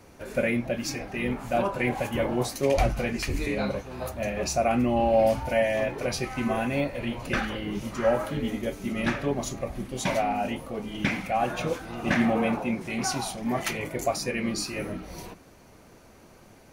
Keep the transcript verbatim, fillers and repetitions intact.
trenta di settembre, dal trenta di agosto al tre di settembre. Eh, saranno tre, tre settimane ricche di, di giochi, di divertimento, ma soprattutto sarà ricco di, di calcio e di momenti intensi, insomma, che, che passeremo insieme.